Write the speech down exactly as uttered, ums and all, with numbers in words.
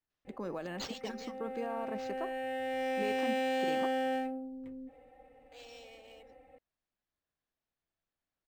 como igual en Sí, tienen su también. propia receta. Le echan crema. eh,